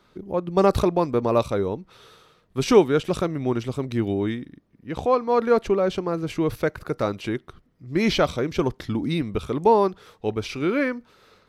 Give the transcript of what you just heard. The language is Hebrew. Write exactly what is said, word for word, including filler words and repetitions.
עוד מנת חלבון במהלך היום. ושוב, יש לכם מימון, יש לכם גירוי, יכול מאוד להיות שאולי יש שם איזשהו אפקט קטנצ'יק. מי שהחיים שלו תלויים בחלבון או בשרירים,